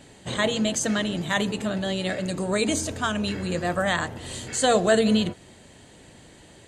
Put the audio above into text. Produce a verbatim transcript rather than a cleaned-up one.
How do you make some money and how do you become a millionaire in the greatest economy we have ever had? So whether you need to